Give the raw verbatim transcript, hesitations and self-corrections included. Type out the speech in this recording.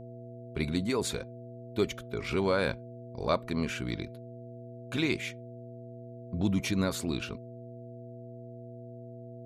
Пригляделся. Точка-то живая, лапками шевелит. Клещ, будучи наслышан.